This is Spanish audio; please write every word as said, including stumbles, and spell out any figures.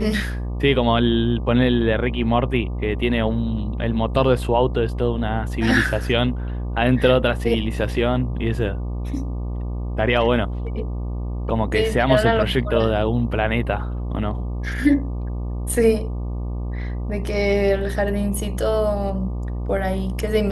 Sí, como el poner el de Ricky Morty, que tiene un, el motor de su auto es toda una civilización, adentro de otra Sí, civilización, y eso estaría bueno, como que sí, sería seamos el una proyecto de locura. algún planeta, ¿o no? Sí, de que el jardincito por ahí que se